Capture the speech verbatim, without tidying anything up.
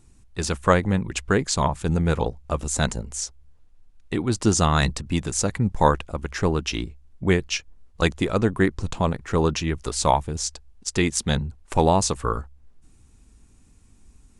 is a fragment which breaks off in the middle of a sentence. It was designed to be the second part of a trilogy which, like the other great Platonic trilogy of the sophist, statesman, philosopher,